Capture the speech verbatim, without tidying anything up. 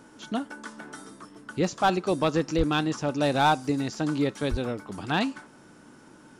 सुन, यसपालिको बजेटले मानिसहरूलाई राहत दिने सङ्घीय ट्रेजररको भनाई।